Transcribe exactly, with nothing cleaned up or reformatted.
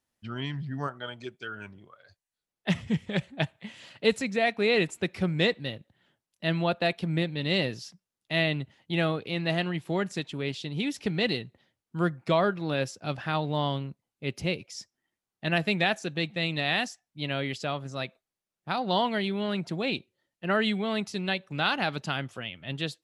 dreams, you weren't going to get there anyway. It's exactly it. It's the commitment and what that commitment is. And, you know, in the Henry Ford situation, he was committed regardless of how long it takes. And I think that's the big thing to ask, you know, yourself is like, how long are you willing to wait? And are you willing to like not have a time frame and just